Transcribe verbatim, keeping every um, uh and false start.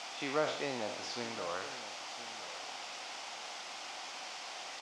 She rushed in at the swing doors.